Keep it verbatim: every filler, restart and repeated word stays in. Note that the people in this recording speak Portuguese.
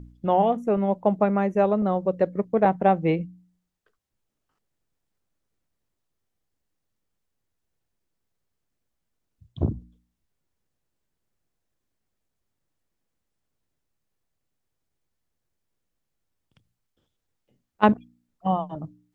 Nossa, eu não acompanho mais ela, não. Vou até procurar para ver. A- Ah.